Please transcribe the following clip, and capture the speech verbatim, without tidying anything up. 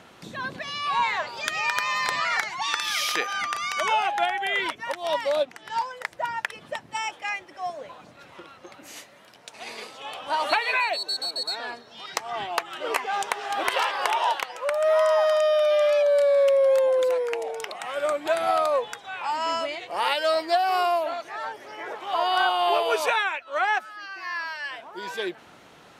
Go Bears! Yeah! Shit. Come on, baby! Come on, bud. No one to stop you except that guy and the goalie. Well, take it in! Oh, what's that call? What was that call? I don't know. Um, Did we win? I don't know. Oh. What was that, ref? He said.